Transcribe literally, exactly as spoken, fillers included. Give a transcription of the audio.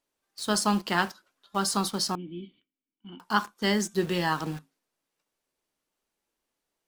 soixante-quatre trois cent soixante-dix Arthez de Béarn